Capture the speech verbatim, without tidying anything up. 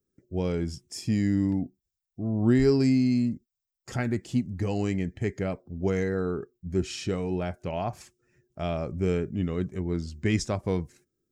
was to really kind of keep going and pick up where the show left off. Uh, the, you know, it, it was based off of